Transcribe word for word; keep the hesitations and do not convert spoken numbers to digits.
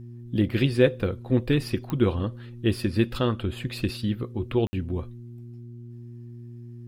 Les grisettes comptaient ses coups de reins et ses étreintes successives autour du bois.